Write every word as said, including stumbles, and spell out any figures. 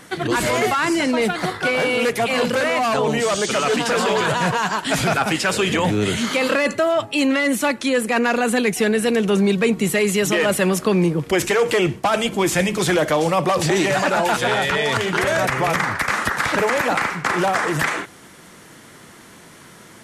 Acompáñenme, que el reto... La ficha, soy, la ficha soy yo. Que el reto inmenso aquí es ganar las elecciones en el dos mil veintiséis y eso bien. Lo hacemos conmigo. Pues creo que el pánico escénico se le acabó. Un aplauso. Sí. Muy bien, María José. Muy bien, Pero venga, la...